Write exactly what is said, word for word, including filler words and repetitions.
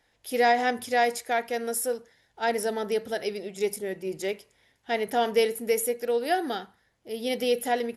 Kirayı hem kiraya çıkarken nasıl aynı zamanda yapılan evin ücretini ödeyecek? Hani tamam devletin destekleri oluyor ama e, yine de yeterli